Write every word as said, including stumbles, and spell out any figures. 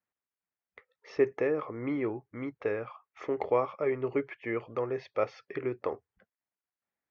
Ces terres mi-eau mi-terre font croire à une rupture dans l'espace et le temps.